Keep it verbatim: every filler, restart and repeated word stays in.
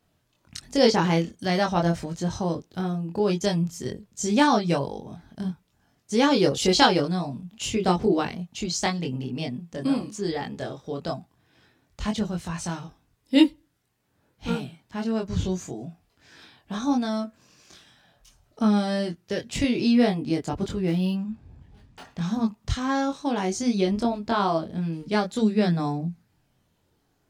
这个小孩来到华德福之后，嗯，过一阵子，只要有，嗯，只要有学校有那种去到户外、去山林里面的那种自然的活动，嗯、他就会发烧，嘿，嘿，他就会不舒服。然后呢，呃，的去医院也找不出原因。然后他后来是严重到，嗯，要住院哦。